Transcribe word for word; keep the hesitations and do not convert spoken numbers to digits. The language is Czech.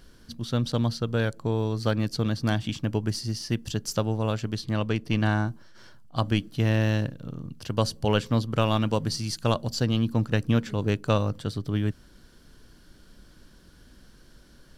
Způsobem sama sebe jako za něco nesnášíš, nebo bys si si představovala, že bys měla být jiná, aby tě třeba společnost brala, nebo aby si získala ocenění konkrétního člověka, často to bývá.